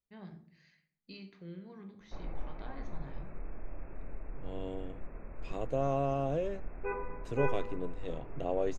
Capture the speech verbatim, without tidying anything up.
그러면 이 동물은 혹시 바다에 사나요? 어, 바다에 들어가기는 해요. 나와 있,